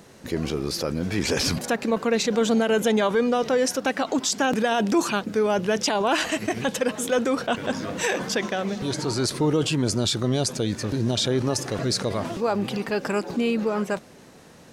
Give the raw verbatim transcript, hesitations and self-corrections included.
Wiem, że dostanę bilet. W takim okresie bożonarodzeniowym, no to jest to taka uczta dla ducha. Była dla ciała, a teraz dla ducha. Czekamy. Jest to zespół rodzimy z naszego miasta i to nasza jednostka wojskowa. Byłam kilkakrotnie i byłam za